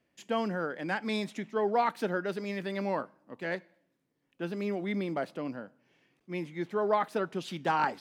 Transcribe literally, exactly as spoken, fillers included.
stone her, and that means to throw rocks at her. Doesn't mean anything anymore, okay? Doesn't mean what we mean by stone her. It means you throw rocks at her till she dies.